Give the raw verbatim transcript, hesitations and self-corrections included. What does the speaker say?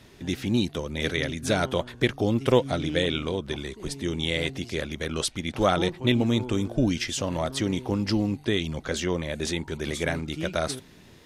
definito né realizzato. Per contro, a livello delle questioni etiche, a livello spirituale, nel momento in cui ci sono azioni congiunte, in occasione ad esempio delle grandi catastrofi